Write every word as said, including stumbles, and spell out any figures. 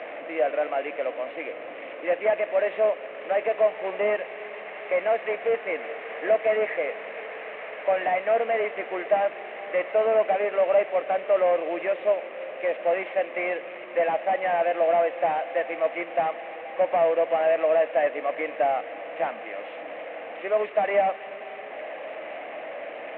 y al Real Madrid que lo consigue. Y decía que por eso no hay que confundir, que no es difícil lo que dije, con la enorme dificultad de todo lo que habéis logrado y por tanto lo orgulloso que os podéis sentir de la hazaña de haber logrado esta decimoquinta Copa de Europa, de haber logrado esta decimoquinta Champions. Sí me gustaría